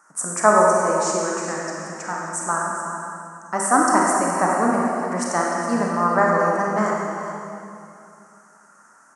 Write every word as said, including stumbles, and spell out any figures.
Some trouble today, she returns with a charming smile. I sometimes think that women understand even more readily than men.